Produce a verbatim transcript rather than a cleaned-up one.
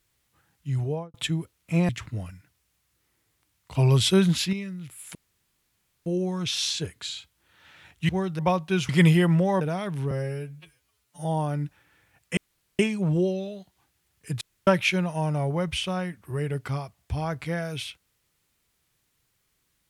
you ought to answer one. Colossians four six. You heard about this. You can hear more that I've read on A Wall. It's a section on our website, Raider Cop Podcast.